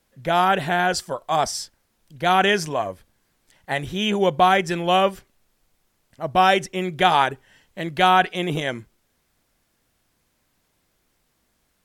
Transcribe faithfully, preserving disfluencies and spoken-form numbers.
God has for us. God is love. And he who abides in love abides in God, and God in him.